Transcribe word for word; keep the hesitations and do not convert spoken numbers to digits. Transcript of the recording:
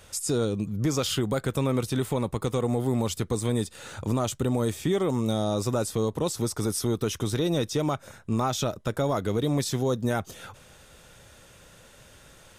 Без ошибок. Это номер телефона, по которому вы можете позвонить в наш прямой эфир, задать свой вопрос, высказать свою точку зрения. Тема наша такова. Говорим мы сегодня...